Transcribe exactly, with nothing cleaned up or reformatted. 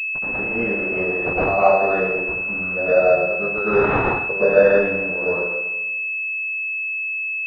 He is operating the uh, recruit polarity